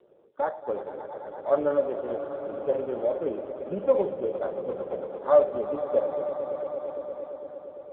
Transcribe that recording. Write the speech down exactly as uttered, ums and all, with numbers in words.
কাজ করে অন্যান্য দেশের বিজ্ঞানীদের মতোই দ্রুত গতিতে কাজ করতে ভারতীয় বিজ্ঞান।